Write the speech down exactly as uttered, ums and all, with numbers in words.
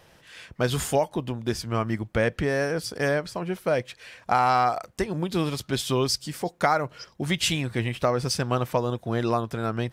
Mas o foco do, desse meu amigo Pepe é, é sound effect. Ah, tem muitas outras pessoas que focaram. O Vitinho, que a gente estava essa semana falando com ele lá no treinamento,